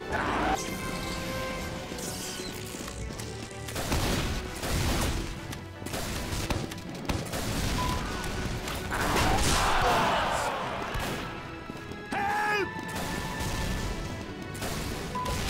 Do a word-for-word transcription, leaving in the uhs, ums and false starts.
Help!